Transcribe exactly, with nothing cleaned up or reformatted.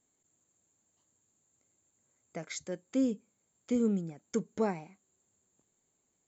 так что ты ты у меня тупая